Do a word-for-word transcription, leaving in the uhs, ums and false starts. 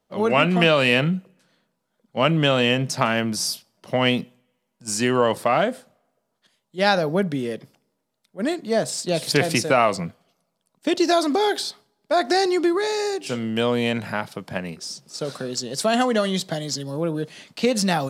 one million, one million times zero point zero five? Yeah, that would be it. Wouldn't it? Yes. Yeah. fifty thousand. fifty thousand bucks. Back then, you'd be rich. It's a million half of pennies. So crazy. It's funny how we don't use pennies anymore. What a weird. Kids now